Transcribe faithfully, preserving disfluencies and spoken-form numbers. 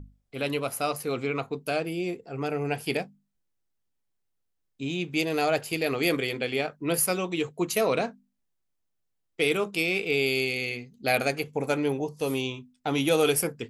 El año pasado se volvieron a juntar y armaron una gira. Y vienen ahora a Chile a noviembre. Y en realidad no es algo que yo escuche ahora, pero que eh, la verdad que es por darme un gusto a mi, a mi yo adolescente.